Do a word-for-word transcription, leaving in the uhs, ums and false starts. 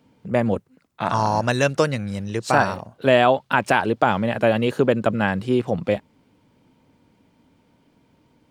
แบนหมดอ๋อมันเริ่มต้นอย่างนี้หรือเปล่าแล้วอาจจะหรือเปล่าไม่แน่แต่อันนี้คือเป็นตำนานที่ผมไป